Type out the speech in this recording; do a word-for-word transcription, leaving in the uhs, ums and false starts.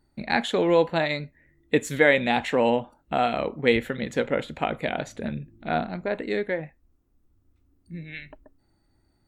actual role-playing, it's a very natural uh, way for me to approach the podcast, and uh, I'm glad that you agree. Mm-hmm.